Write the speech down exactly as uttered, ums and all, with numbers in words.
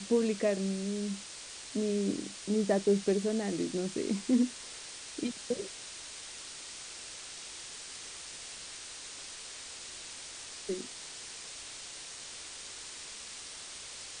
publicar mi, mi- mis datos personales, no sé. Y sí,